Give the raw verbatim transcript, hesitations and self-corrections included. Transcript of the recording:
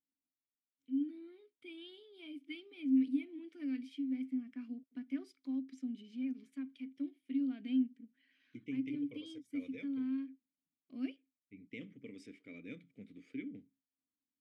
Não, tem, é isso daí mesmo. E é muito legal, eles tivessem lá com a roupa, até os copos são de gelo, sabe? Que é tão frio lá dentro. E tem Aí tem tempo um pra você tempo, ficar você lá fica dentro? lá. Oi? Tem tempo pra você ficar lá dentro por conta do frio?